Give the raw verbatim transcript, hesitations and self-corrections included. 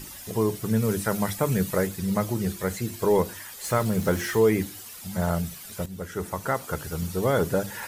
Вы упомянули самые масштабные проекты. Не могу не спросить про самый большой, самый большой факап, как это называют, да,